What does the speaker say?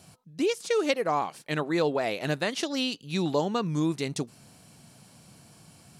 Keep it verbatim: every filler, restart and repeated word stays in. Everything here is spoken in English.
These two hit it off in a real way, and eventually Euloma moved into